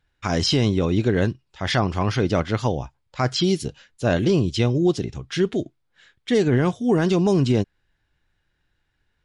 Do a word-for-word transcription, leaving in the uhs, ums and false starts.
海县有一个人，他上床睡觉之后啊，他妻子在另一间屋子里头织布，这个人忽然就梦见